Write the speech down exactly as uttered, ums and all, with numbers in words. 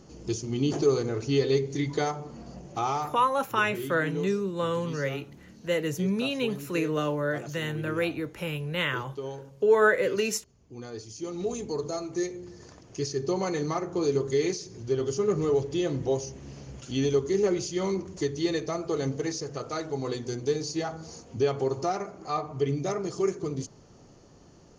de suministro de energía eléctrica a qualify for a new loan rate that is meaningfully lower than the rate you're paying now, or at least una decisión muy importante que se toma en el marco de lo que es de lo que son los nuevos tiempos y de lo que es la visión que tiene tanto la empresa estatal como la intendencia de aportar a brindar mejores condiciones.